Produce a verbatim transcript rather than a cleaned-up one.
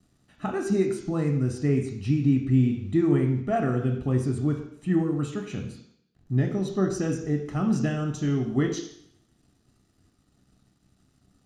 How does he explain the state's G D P doing better than places with fewer restrictions? Nicholsburg says it comes down to which